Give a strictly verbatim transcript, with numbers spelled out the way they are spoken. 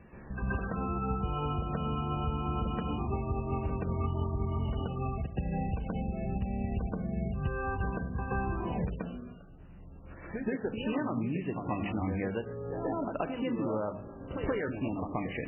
There's a piano music function on here that's somewhat akin to a player piano function.